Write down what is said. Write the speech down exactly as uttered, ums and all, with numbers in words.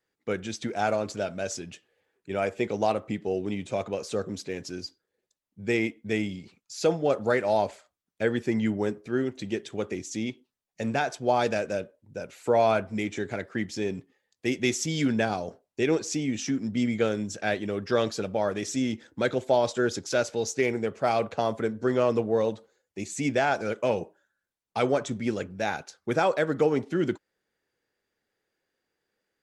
But just to add on to that message, you know, I think a lot of people, when you talk about circumstances, they they somewhat write off everything you went through to get to what they see. And that's why that that that fraud nature kind of creeps in. They they see you now. They don't see you shooting B B guns at, you know, drunks in a bar. They see Michael Foster, successful, standing there, proud, confident, bring on the world. They see that. They're like, oh, I want to be like that, without ever going through the